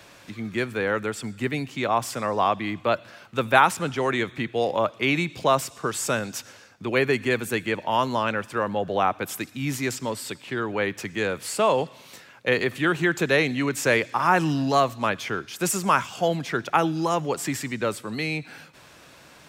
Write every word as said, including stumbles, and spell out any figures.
You can give there. There's some giving kiosks in our lobby, but the vast majority of people, uh, eighty plus percent, the way they give is they give online or through our mobile app. It's the easiest, most secure way to give. So if you're here today and you would say, I love my church. This is my home church. I love what C C V does for me.